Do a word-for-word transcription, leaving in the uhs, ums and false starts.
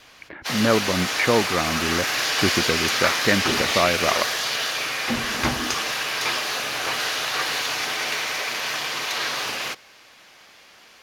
Melbourne Showgroundille pystytetyssä kenttäsairaalassa.